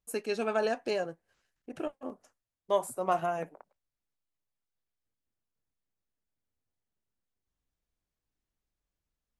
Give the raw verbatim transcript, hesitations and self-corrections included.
sei o que, já vai valer a pena. E pronto. Nossa, dá uma raiva.